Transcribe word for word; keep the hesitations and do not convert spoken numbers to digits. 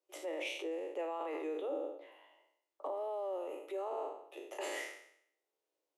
bitmemişti, devam ediyordu. Aa ya